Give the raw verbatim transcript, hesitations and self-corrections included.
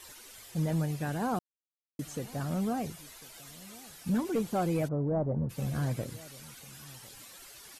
And then when he got out, he'd sit down and write. Nobody thought he ever read anything either.